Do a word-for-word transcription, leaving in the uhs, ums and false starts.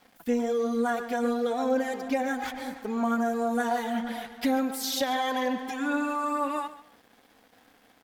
Feel like a loaded gun, the morning light comes shining through.